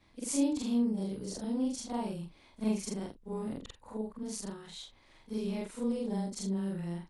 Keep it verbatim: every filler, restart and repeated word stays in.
It seemed to him that it was only today, thanks to that buoyant cork moustache, that he had fully learnt to know her.